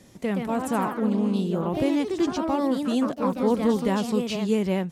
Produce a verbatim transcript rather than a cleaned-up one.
în fața Uniunii Europene, principalul fiind acordul de asociere.